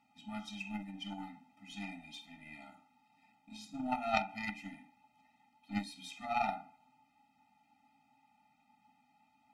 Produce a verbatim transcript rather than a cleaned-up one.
as much as we've enjoyed presenting this video. This is the One-Eyed Patriot. Please subscribe.